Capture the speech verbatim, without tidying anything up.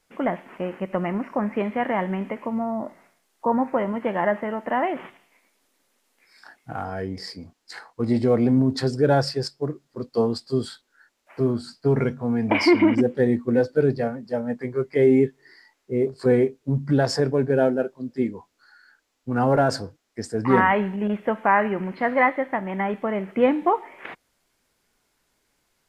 que, que tomemos conciencia realmente cómo, cómo podemos llegar a ser otra vez. Ay, sí. Oye, Yorle, muchas gracias por, por todos tus, tus, tus recomendaciones de películas, pero ya, ya me tengo que ir. Eh, fue un placer volver a hablar contigo. Un abrazo, que estés bien. Ay, listo, Fabio. Muchas gracias también ahí por el tiempo.